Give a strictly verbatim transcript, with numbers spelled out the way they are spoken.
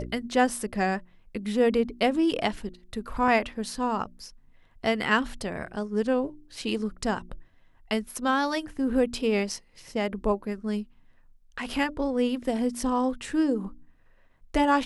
and Jessica exerted every effort to quiet her sobs, and after a little she looked up, and smiling through her tears, said brokenly, "I can't believe that it's all true, that I